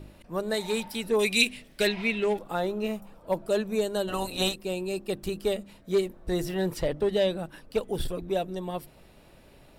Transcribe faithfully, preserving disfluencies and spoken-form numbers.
वरना यही चीज़ होगी, कल भी लोग आएंगे और कल भी है ना लोग यही कहेंगे कि ठीक है ये प्रेसिडेंट सेट हो जाएगा, क्या उस वक्त भी आपने माफ़